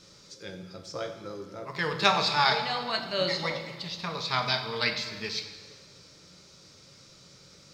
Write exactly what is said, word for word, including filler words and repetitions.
And I'm citing those. Not okay, well, tell us how. We know what those. Okay, wait, just tell us how that relates to this